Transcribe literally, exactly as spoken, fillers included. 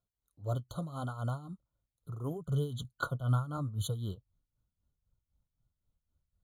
वर्धमानानां road rage घटनानां विषये